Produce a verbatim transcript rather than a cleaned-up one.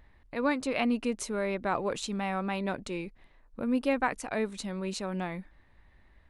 It won't do any good to worry about what she may or may not do. When we go back to Overton we shall know.